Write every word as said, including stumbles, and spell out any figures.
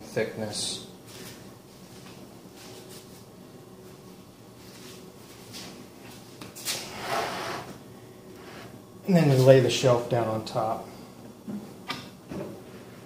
thickness. And then we lay the shelf down on top.